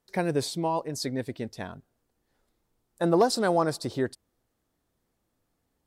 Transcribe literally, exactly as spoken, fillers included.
kind of this small, insignificant town. And the lesson I want us to hear